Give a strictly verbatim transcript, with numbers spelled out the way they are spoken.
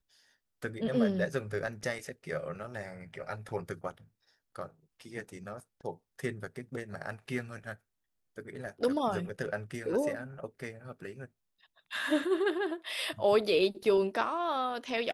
Tôi nghĩ Ừ, nếu mà đã ừ. dùng từ ăn chay sẽ kiểu nó là kiểu ăn thuần thực vật, còn kia thì nó thuộc thiên về cái bên mà ăn kiêng hơn ha. Tôi nghĩ là Đúng dùng rồi, cái từ ăn kiêng nó sẽ kiểu ok, nó hợp lý hơn. Ủa vậy trường có ờ, theo dõi